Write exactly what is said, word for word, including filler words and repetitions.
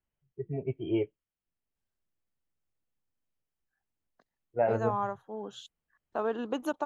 اسمه اي تي ايه. لا ايه ده؟ لازم. معرفوش. طب البيتزا